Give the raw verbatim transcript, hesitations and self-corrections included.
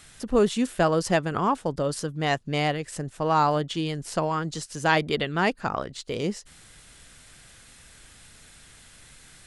Suppose you fellows have an awful dose of mathematics and philology and so on, just as I did in my college days.